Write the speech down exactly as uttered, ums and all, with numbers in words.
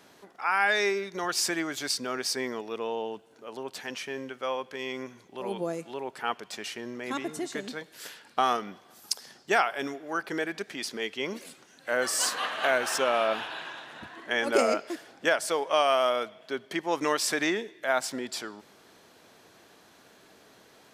I, North City was just noticing a little, a little tension developing, little, oh boy. little competition maybe. Competition. You could say. Um, yeah, and we're committed to peacemaking, as, as, uh, and okay. uh, yeah. So uh, the people of North City asked me to